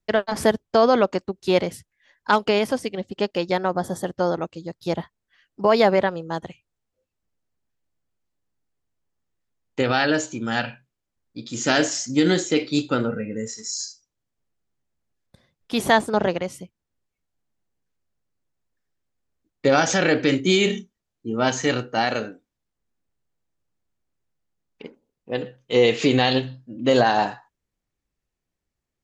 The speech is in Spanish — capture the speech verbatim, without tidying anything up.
quiero hacer todo lo que tú quieres, aunque eso signifique que ya no vas a hacer todo lo que yo quiera. Voy a ver a mi madre. Te va a lastimar y quizás yo no esté aquí cuando regreses. Quizás no regrese. Te vas a arrepentir y va a ser tarde. Bueno, eh, final de la